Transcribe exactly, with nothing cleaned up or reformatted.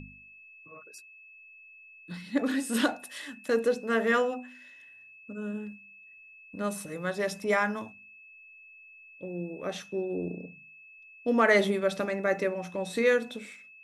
Pois. Exato, tantas na relva. eh, Não sei, mas este ano o- acho que o, o Marés Vivas também vai ter bons concertos.